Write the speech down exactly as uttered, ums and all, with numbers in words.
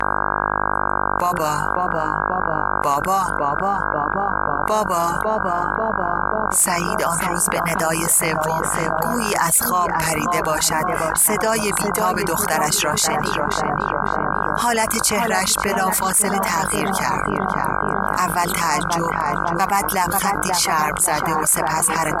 بابا بابا بابا بابا بابا بابا سعید آن روز به ندای سوم گویی از خواب پریده باشد صدای بیتاب دخترش را شنید. حالت چهرش بلافاصله تغییر کرد. اول تعجب و بعد لبخندی شرم زده و سپس حرکت